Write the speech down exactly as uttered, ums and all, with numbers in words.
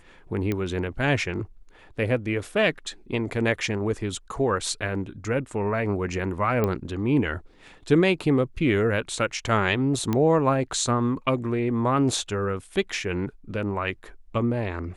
when he was in a passion, they had the effect, in connection with his coarse and dreadful language and violent demeanor, to make him appear at such times more like some ugly monster of fiction than like a man.